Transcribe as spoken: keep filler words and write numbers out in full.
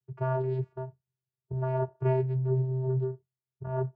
Cabeça, mais prédio do mundo.